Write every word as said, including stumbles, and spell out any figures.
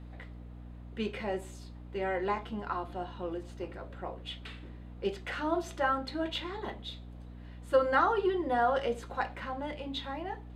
because they are lacking of a holistic approach. It comes down to a challenge. So now you know it's quite common in China.